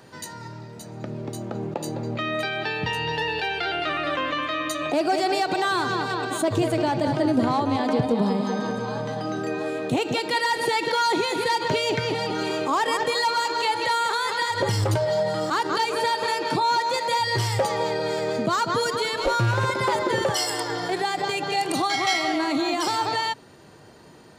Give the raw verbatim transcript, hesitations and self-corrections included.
एगो जनी अपना सखी से कहते तनी भाव में आ जे तू भाई के के करा से कोही सखी और दिलवा के दहरत आ कैसन खोज देल बाबूजी मारत रात के घरे नहीं आवे।